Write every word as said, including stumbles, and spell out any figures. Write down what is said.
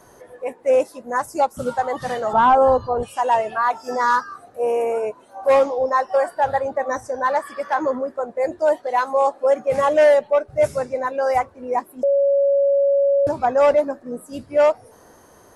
Este gimnasio absolutamente renovado, con sala de máquinas, eh, con un alto estándar internacional, así que estamos muy contentos, esperamos poder llenarlo de deporte, poder llenarlo de actividad física, los valores, los principios.